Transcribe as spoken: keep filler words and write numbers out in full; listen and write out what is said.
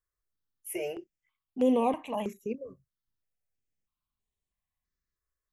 sim. No norte, lá em cima.